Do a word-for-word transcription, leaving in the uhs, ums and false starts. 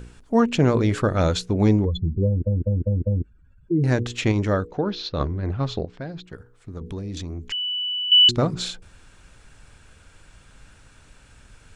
Fortunately for us, the wind wasn't blowing. We had to change our course some and hustle faster for the blazing us.